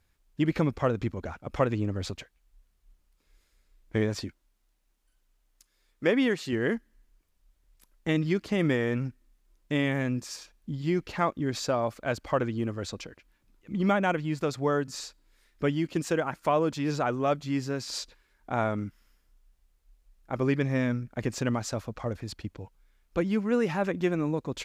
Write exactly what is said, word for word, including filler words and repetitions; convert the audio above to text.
You become a part of the people of God, a part of the universal church. Maybe that's you. Maybe you're here and you came in and you count yourself as part of the universal church. You might not have used those words, but you consider, I follow Jesus, I love Jesus, um, I believe in him, I consider myself a part of his people. But you really haven't given the local church